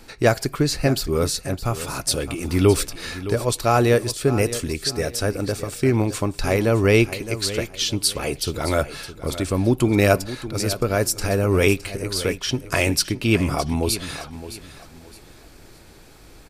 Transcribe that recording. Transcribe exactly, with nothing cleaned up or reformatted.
jagte Chris Hemsworth ein paar Fahrzeuge in die Luft. Der Australier ist für Netflix derzeit an der Verfilmung von Tyler Rake Extraction zwei zugange, was die Vermutung nährt, dass es bereits Tyler Rake Extraction eins gegeben haben muss.